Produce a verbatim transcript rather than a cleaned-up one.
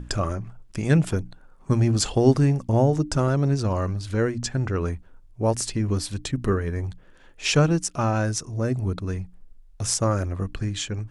time, the infant, whom he was holding all the time in his arms very tenderly, whilst he was vituperating, shut its eyes languidly, a sign of repletion.